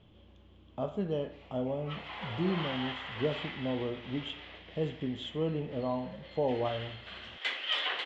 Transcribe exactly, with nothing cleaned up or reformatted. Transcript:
After that, I want D Man's graphic novel which has been swirling around for a while.